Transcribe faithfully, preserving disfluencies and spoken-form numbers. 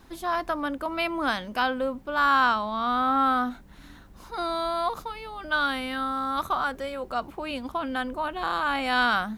ใช่แต่มันก็ไม่เหมือนกันหรือเปล่าอ่ะเขาอยู่ไหนอ่ะเขาอาจจะอยู่กับผู้หญิงคนนั้นก็ได้อ่ะ